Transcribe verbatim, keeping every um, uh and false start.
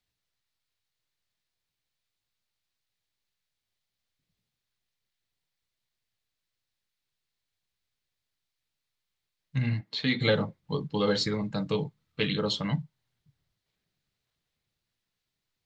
Mm, sí, claro, pu- pudo haber sido un tanto peligroso, ¿no?